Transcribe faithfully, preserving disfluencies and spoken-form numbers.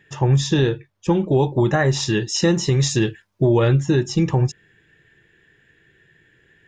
从事中国古代史、先秦史、古文字青铜